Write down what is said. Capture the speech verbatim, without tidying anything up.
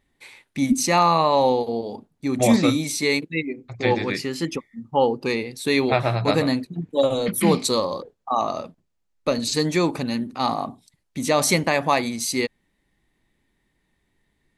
比较有距离陌生。一些，因为我我其对对对，实是九零后，对，所以我哈哈哈哈。我可能看的作者呃本身就可能啊、呃比较现代化一些。